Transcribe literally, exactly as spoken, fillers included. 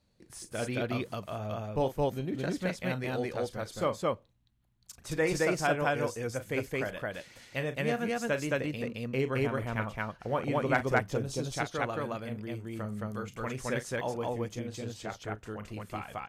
study, study of, of uh, both, both the New the Testament, Testament and the, and Old, the Old Testament. Testament. So, so today's, today's subtitle, subtitle is, is the Faith, faith credit. credit. And if, and you, if haven't you haven't studied, studied the, the Abraham, Abraham account, account, I want you to go back, go back to Genesis, Genesis chapter eleven and read from, from verse twenty-six all the way through Genesis chapter twenty-five.